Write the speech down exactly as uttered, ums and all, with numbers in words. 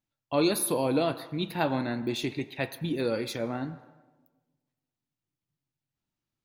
آیا سوالات می توانند به شکل کتبی ارائه شوند؟